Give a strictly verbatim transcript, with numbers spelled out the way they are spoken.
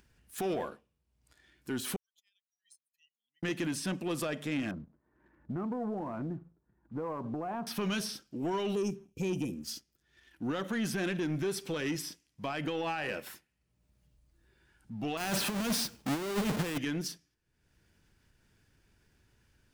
Four. There's four categories of people. Make it as simple as I can. Number one, there are blasphemous, worldly pagans, represented in this place by Goliath. Blasphemous, worldly pagans,